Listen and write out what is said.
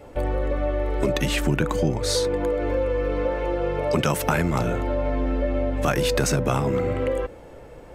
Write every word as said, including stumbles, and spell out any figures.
Und ich wurde groß. Und auf einmal war ich das Erbarmen.